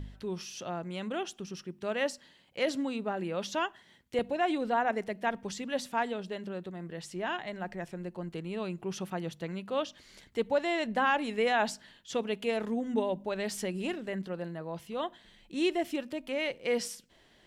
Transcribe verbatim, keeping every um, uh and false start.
tus uh, miembros, tus suscriptores, es muy valiosa. Te puede ayudar a detectar posibles fallos dentro de tu membresía en la creación de contenido, incluso fallos técnicos. Te puede dar ideas sobre qué rumbo puedes seguir dentro del negocio y decirte que es